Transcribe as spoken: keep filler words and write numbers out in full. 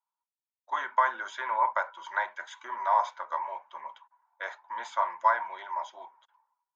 Kui palju sinu õpetus näiteks kümne aastaga muutunud, ehk mis on vaimuilma suut?